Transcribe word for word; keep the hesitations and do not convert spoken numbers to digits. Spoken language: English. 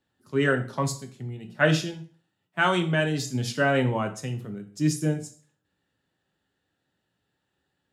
clear and constant communication, how he managed an Australian-wide team from the distance,